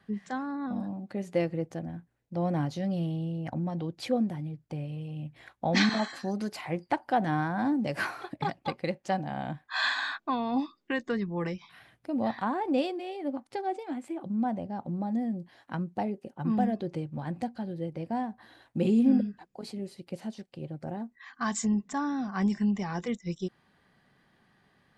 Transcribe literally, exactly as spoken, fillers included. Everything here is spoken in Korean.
진짜? 어, 그래서 내가 그랬잖아. 너 나중에 엄마 노치원 다닐 때 엄마 구두 잘 닦아놔. 내가 애한테 그랬잖아. 어, 그랬더니 뭐래? 그 뭐, 아, 네네. 너 걱정하지 마세요. 엄마, 내가, 엄마는 안 빨게, 안 응, 빨아도 돼. 뭐, 안 닦아도 돼. 내가 매일매일 응. 바꿔 신을 수 있게 사줄게. 이러더라. 아, 진짜? 아니, 근데 아들 되게